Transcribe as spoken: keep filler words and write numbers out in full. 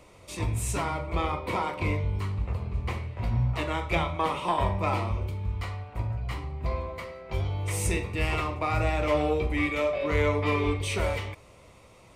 Inside my pocket, and I got my harp out. Sit down by that old beat up railroad track.